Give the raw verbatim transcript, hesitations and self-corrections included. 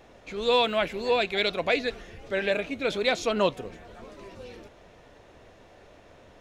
Ayudó, no ayudó, hay que ver otros países, pero el registro de seguridad son otros.